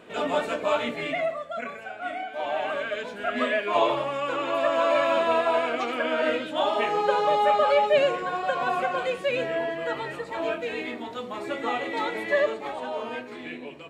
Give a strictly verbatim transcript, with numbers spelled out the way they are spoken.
Monster